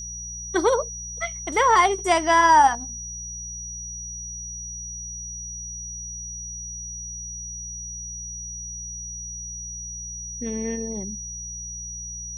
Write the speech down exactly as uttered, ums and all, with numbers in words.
मतलब हर जगह। हम्म।